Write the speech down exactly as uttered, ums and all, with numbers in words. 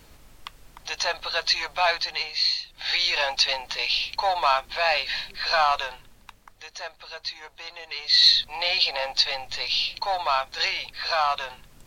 De temperatuur buiten is vierentwintig komma vijf graden. De temperatuur binnen is negenentwintig komma drie graden.